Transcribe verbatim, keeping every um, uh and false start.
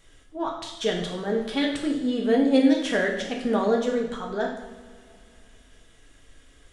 What, gentlemen, can't we even in the church acknowledge a republic?